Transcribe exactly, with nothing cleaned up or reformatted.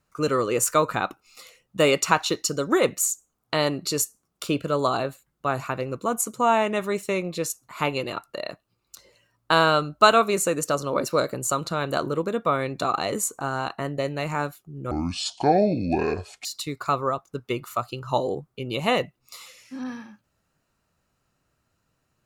literally a skull cap, they attach it to the ribs and just keep it alive by having the blood supply and everything just hanging out there. Um, but obviously this doesn't always work, and sometimes that little bit of bone dies, uh, and then they have no skull left to cover up the big fucking hole in your head.